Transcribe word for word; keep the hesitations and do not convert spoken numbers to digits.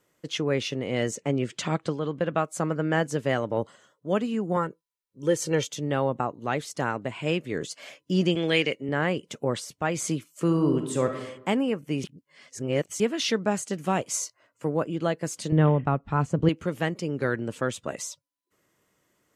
situation is, and you've talked a little bit about some of the meds available. What do you want listeners to know about lifestyle behaviors, eating late at night or spicy foods or any of these? Give us your best advice for what you'd like us to know about possibly preventing GERD in the first place.